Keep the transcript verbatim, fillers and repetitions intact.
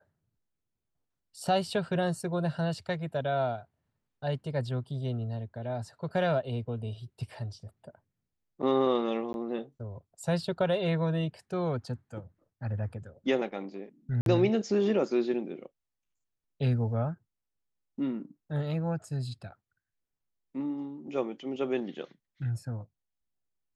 最初フランス語で話しかけたら、相手が上機嫌になるから、そこからは英語でいいって感じだった。ああ、なるほどね。そう。最初から英語で行くと、ちょっと、あれだけど。嫌な感じ。うん、でもみんな通じるは通じるんでしょ？英語が？うん。うん、英語は通じた。うん、じゃあめちゃめちゃ便利じゃん。うん、そう。